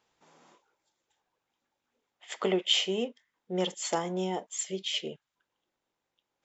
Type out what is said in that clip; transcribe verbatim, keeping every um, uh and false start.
включи мерцание свечи